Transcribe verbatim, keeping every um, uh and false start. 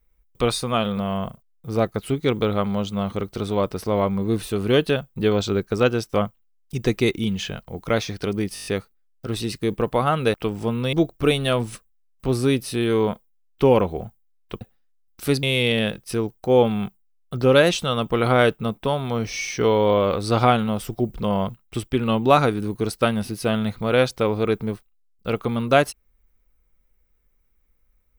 Персонально Зака Цукерберга можна характеризувати словами «ви все врете», «де ваші доказательства» і таке інше. У кращих традиціях російської пропаганди, то вони Facebook прийняв позицію торгу. Тобто Фейсбук цілком доречно наполягають на тому, що загального сукупного суспільного блага від використання соціальних мереж та алгоритмів рекомендацій